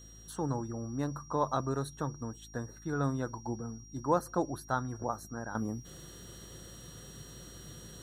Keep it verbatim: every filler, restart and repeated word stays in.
Sunął ją miękko, aby rozciągnąć tę chwilę jak gumę, i głaskał ustami własne ramię.